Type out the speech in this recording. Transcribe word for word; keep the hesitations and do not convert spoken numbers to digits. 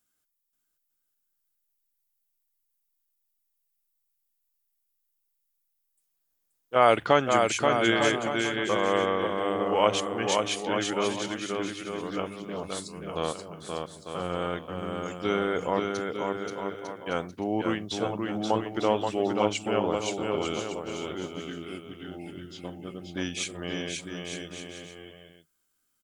Ya Erkancığım, Erkan, şimdi Erkan, eee, bu aşk meşk işleri biraz biraz biraz önemli aslında. Eee, günümüzde artık artık artık yani doğru insan bulmak biraz zorlaşmaya başladı. Eee, biliyoruz, biliyoruz. İnsanların değişimi, değişimi